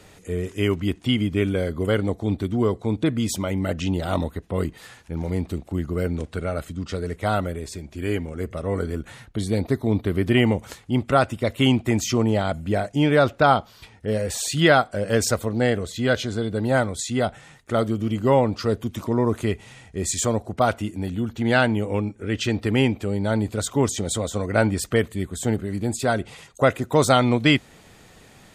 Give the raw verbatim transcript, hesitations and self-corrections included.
eh, e obiettivi del governo Conte due o Conte bis, ma immaginiamo che poi nel momento in cui il governo otterrà la fiducia delle Camere sentiremo le parole del Presidente Conte, vedremo in pratica che intenzioni abbia. In realtà eh, sia eh, Elsa Fornero, sia Cesare Damiano, sia Claudio Durigon, cioè tutti coloro che eh, si sono occupati negli ultimi anni o recentemente o in anni trascorsi, ma insomma sono grandi esperti di questioni previdenziali, qualche cosa hanno detto.